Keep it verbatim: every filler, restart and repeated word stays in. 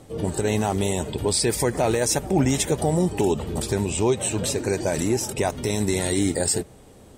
com treinamento, você fortalece a política como um todo. Nós temos oito subsecretarias que atendem aí essa